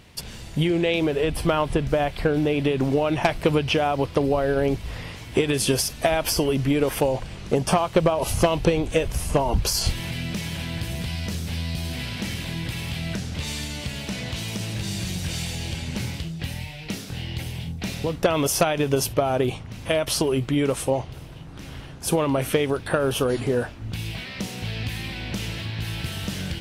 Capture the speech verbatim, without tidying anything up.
you name it, it's mounted back here, and they did one heck of a job with the wiring. It is just absolutely beautiful. And talk about thumping, it thumps. Look down the side of this body. Absolutely beautiful. It's one of my favorite cars right here.